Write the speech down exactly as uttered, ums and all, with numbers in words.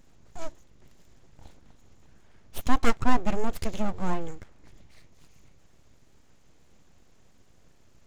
Что такое Бермудский треугольник?